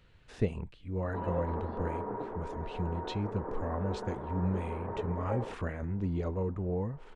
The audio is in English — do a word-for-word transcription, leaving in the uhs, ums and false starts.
think you are going to break with impunity the promise that you made to my friend the Yellow Dwarf?